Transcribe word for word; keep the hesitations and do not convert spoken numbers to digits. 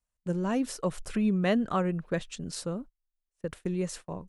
"The lives of three men are in question, sir," said Phileas Fogg.